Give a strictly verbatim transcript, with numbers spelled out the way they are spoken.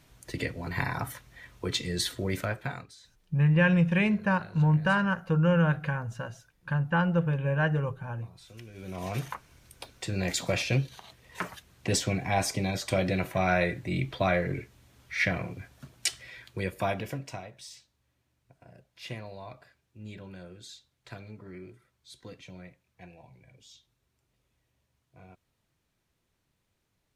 to get one half, which is forty-five pounds. Negli anni trenta Montana tornò in Arkansas cantando per le radio locali. Awesome. Moving on to the next question. This one asking us to identify the pliers shown. We have five different types: uh, channel lock, needle nose, tongue and groove, split joint, and long nose. Uh,